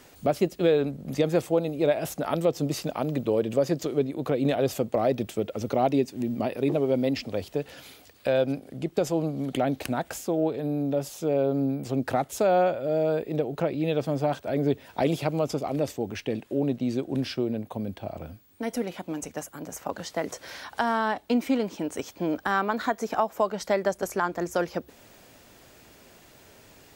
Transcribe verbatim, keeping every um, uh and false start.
Was jetzt über, Sie haben es ja vorhin in Ihrer ersten Antwort so ein bisschen angedeutet, was jetzt so über die Ukraine alles verbreitet wird. Also gerade jetzt, wir reden aber über Menschenrechte. Ähm, gibt das so einen kleinen Knacks, so, in das, ähm, so einen Kratzer äh, in der Ukraine, dass man sagt, eigentlich, eigentlich haben wir uns das anders vorgestellt, ohne diese unschönen Kommentare? Natürlich hat man sich das anders vorgestellt, äh, in vielen Hinsichten. Äh, man hat sich auch vorgestellt, dass das Land als solche